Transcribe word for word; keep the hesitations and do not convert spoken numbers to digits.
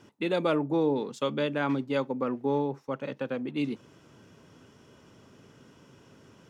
ɗiɗaɓal goo so ɓeydama jeegobal goo fota e tataɓe ɗiɗi.